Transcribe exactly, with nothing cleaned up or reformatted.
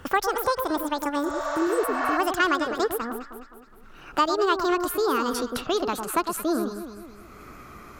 Fortunate mistakes, said Missus Rachel Lynde. There was a time I didn't think so. That evening I came up to see Anne, and she treated us to such a scene.